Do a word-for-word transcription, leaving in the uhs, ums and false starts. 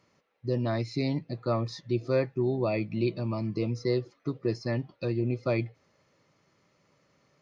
The Nicene accounts differ too widely among themselves to present a unified.